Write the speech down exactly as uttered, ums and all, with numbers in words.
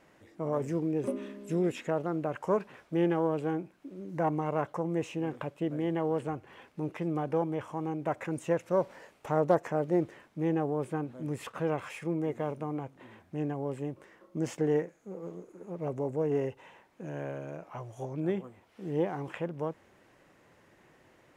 جوگ جورش کردن در کار می نوازن در معرکه میشینن قطعی می نوازن ممکن مدا میخوانند در کنسرت ها پرده کردیم می نوازن موسیقی را شروع میگرداند می نوازیم مثل ربابای افغانی هم خیلی بود